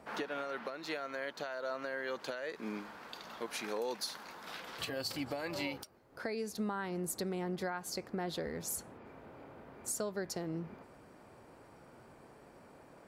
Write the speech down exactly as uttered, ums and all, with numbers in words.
Get another bungee on there, tie it on there real tight, and hope she holds. Trusty bungee. Crazed minds demand drastic measures. Silverton,